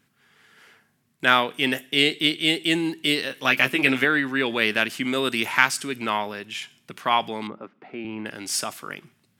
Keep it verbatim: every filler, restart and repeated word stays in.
Now, in, in, in, in like I think in a very real way, that humility has to acknowledge the problem of pain and suffering.